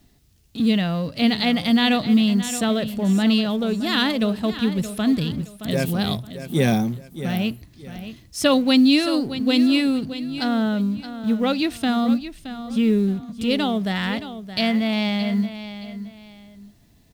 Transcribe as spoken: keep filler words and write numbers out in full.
You know, and, and, and I don't mean sell it for money, although, yeah, it'll help you with funding as well. Yeah. Right? Right. So when you when you um you wrote your film, you did all that, and then